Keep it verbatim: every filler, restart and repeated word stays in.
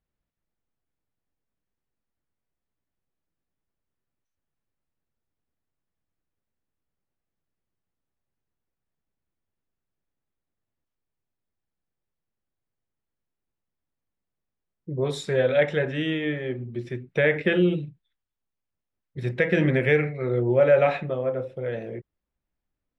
بص، هي الأكلة دي بتتاكل بتتاكل من غير ولا لحمة ولا فراخ.